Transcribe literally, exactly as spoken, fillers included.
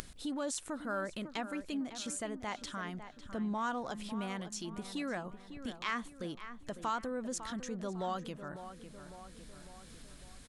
He was for her, in everything that she said at that time, the model of humanity, the hero, the athlete, the father of his country, the lawgiver.